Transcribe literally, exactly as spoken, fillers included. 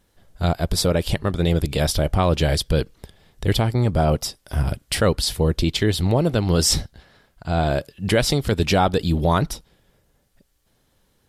uh, episode. I can't remember the name of the guest. I apologize, but they're talking about uh, tropes for teachers, and one of them was uh, dressing for the job that you want.